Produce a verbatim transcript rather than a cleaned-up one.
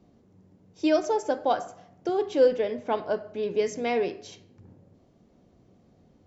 he also supports two children from a previous marriage